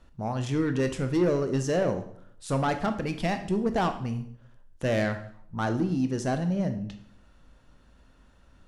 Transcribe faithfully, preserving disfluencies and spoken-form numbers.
Monsieur de Treville is ill, so my company can't do without me. There, my leave is at an end."